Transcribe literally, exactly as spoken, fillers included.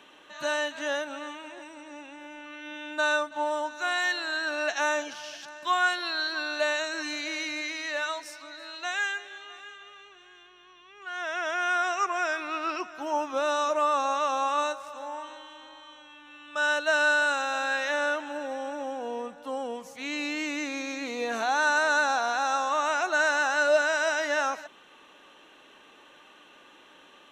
يتجنبها الأشقى الذي يصلى النار الكبرى ثم لا يموت فيها ولا يحيا.